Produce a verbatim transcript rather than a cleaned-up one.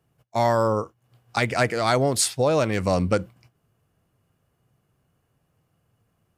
are, I, I, I won't spoil any of them, but